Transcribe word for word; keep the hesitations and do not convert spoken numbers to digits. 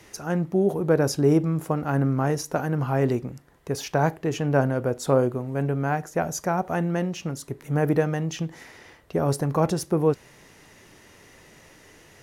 Es ist ein Buch über das Leben von einem Meister, einem Heiligen. Das stärkt dich in deiner Überzeugung, wenn du merkst, ja, es gab einen Menschen, und es gibt immer wieder Menschen, die aus dem Gottesbewusstsein